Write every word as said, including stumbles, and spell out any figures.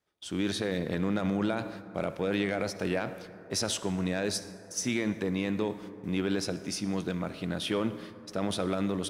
subirse en una mula para poder llegar hasta allá. Esas comunidades siguen teniendo niveles altísimos de marginación. Estamos hablando los